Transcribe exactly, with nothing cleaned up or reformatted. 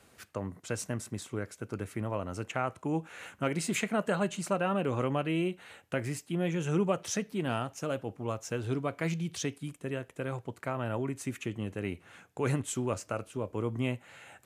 v tom přesném smyslu, jak jste to definovala na začátku. No a když si všechna tahle čísla dáme dohromady, tak zjistíme, že zhruba třetina celé populace, zhruba každý třetí, který, kterého potkáme na ulici, včetně tedy kojenců a starců a podobně,